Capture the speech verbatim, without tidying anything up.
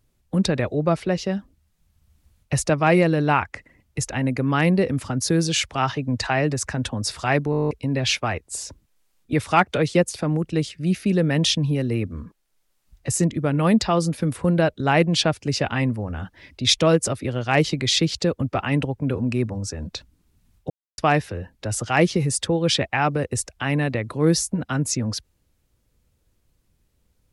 Unter der Oberfläche? Estavayer-le-Lac ist eine Gemeinde im französischsprachigen Teil des Kantons Freiburg in der Schweiz. Ihr fragt euch jetzt vermutlich, wie viele Menschen hier leben. Es sind über neuntausendfünfhundert leidenschaftliche Einwohner, die stolz auf ihre reiche Geschichte und beeindruckende Umgebung sind. Ohne Zweifel, das reiche historische Erbe ist einer der größten Anziehungspunkte.